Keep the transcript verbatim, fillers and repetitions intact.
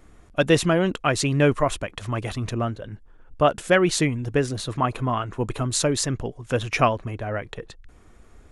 At this moment, I see no prospect of my getting to London, but very soon the business of my command will become so simple that a child may direct it.